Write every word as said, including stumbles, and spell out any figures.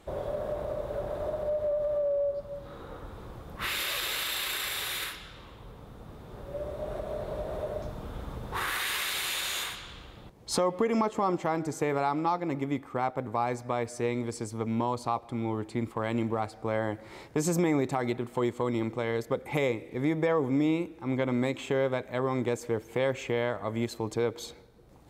So pretty much what I'm trying to say, that I'm not going to give you crap advice by saying this is the most optimal routine for any brass player. This is mainly targeted for euphonium players, but hey, if you bear with me, I'm going to make sure that everyone gets their fair share of useful tips.